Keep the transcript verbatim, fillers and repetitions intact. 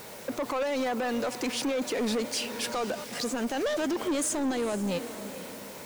Pokolenia będą w tych śmieciach żyć. Szkoda. Chryzantemy według mnie są najładniejsze.